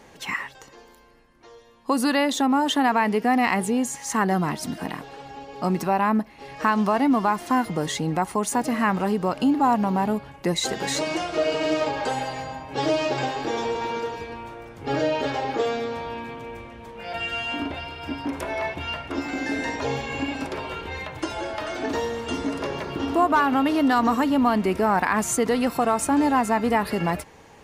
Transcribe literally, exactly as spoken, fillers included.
کرد. حضور شما شنوندگان عزیز سلام عرض می کنم. امیدوارم همواره موفق باشین و فرصت همراهی با این برنامه رو داشته باشین. با برنامه نامه‌های ماندگار از صدای خراسان رضوی در خدمت